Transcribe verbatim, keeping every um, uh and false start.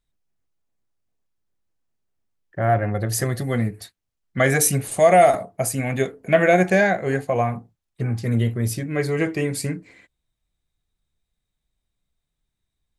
Caramba, deve ser muito bonito. Mas assim, fora, assim, onde eu... Na verdade, até eu ia falar que não tinha ninguém conhecido, mas hoje eu tenho, sim.